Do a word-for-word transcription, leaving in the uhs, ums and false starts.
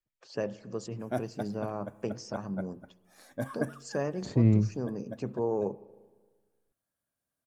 Séries que vocês não precisam pensar muito. Tanto série quanto Sim. filme. Tipo,